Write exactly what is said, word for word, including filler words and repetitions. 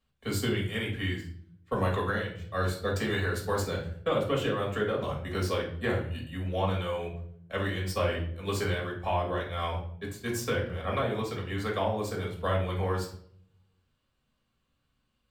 consuming any piece from Michael Grange, our our teammate here at Sportsnet. No, especially around trade deadline, because like, yeah, you, you want to know every insight and listen to every pod right now. It's it's sick, man. I'm not even listening to music. All I'm listening to is Brian Windhorst